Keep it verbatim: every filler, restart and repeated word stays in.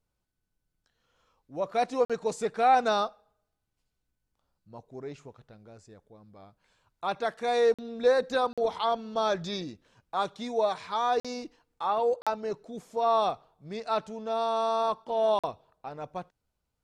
Wakati wamekosekana, Makureish wakatangaza ya kwamba atakayemleta Muhammadi akiwa hai au amekufa mi'atu naqa anapata